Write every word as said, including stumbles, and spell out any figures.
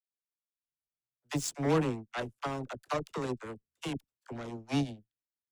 This morning, I found a calculator taped to my Wii.